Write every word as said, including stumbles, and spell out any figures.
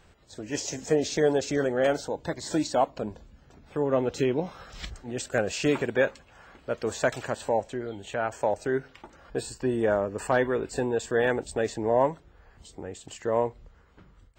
So we just finished shearing this yearling ram, so we'll pick his fleece up and throw it on the table and just kind of shake it a bit, let those second cuts fall through and the shaft fall through. This is the, uh, the fiber that's in this ram. It's nice and long, it's nice and strong.